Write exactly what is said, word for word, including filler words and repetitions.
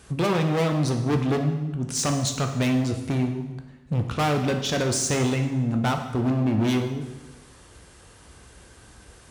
Blowing realms of woodland, with sun-struck veins of field, and cloud-led shadows sailing about the windy wheel.